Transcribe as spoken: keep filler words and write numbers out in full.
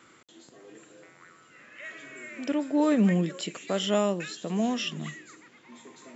другой мультик пожалуйста можно